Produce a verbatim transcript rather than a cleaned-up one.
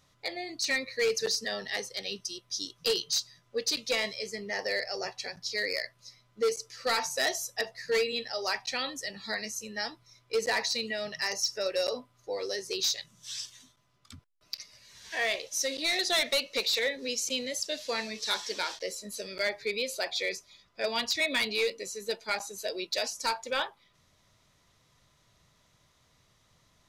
and then in turn creates what's known as N A D P H, which again is another electron carrier. This process of creating electrons and harnessing them is actually known as photophorylation. Alright, so here's our big picture. We've seen this before and we've talked about this in some of our previous lectures, but I want to remind you this is a process that we just talked about.